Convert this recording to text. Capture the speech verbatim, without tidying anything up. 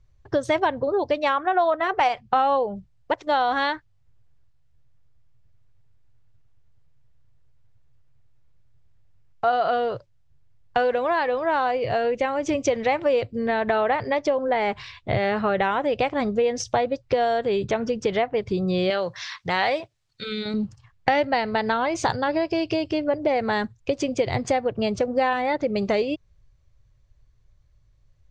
Cường Seven cũng thuộc cái nhóm đó luôn á bạn. Ồ, bất ngờ ha. ờ ừ ừ đúng rồi, đúng rồi. Ừ, trong cái chương trình Rap Việt ờ, đồ đó, nói chung là ờ, hồi đó thì các thành viên Space Picker thì trong chương trình Rap Việt thì nhiều đấy. Ừm. Ê, mà mà nói sẵn nói cái cái cái cái vấn đề mà cái chương trình Anh trai vượt ngàn chông gai á, thì mình thấy